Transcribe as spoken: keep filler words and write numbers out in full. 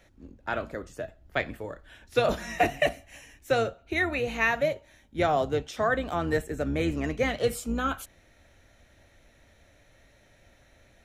I don't care what you say. Fight me for it. So, so here we have it. Y'all, the charting on this is amazing. And again, it's not